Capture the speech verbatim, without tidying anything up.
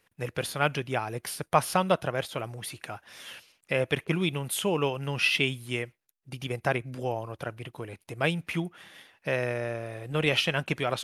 nel personaggio di Alex passando attraverso la musica, ehm, perché lui non solo non sceglie di diventare "buono" tra virgolette, ma in più, ehm, non riesce neanche più ad